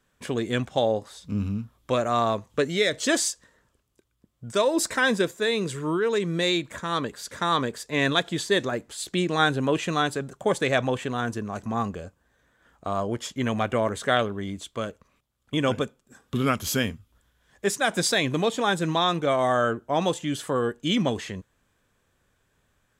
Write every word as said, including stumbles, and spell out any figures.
actually impulse. Mm-hmm. But uh, but yeah, just those kinds of things really made comics comics. And like you said, like speed lines and motion lines. Of course, they have motion lines in like manga, uh, which you know my daughter Skylar reads. But you know, right. but but they're not the same. It's not the same. The motion lines in manga are almost used for emotion.